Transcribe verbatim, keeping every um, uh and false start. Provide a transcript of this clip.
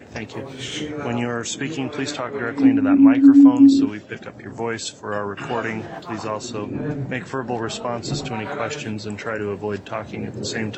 Thank you. When you're speaking, please talk directly into that microphone so we pick up your voice for our recording. Please also make verbal responses to any questions and try to avoid talking at the same time.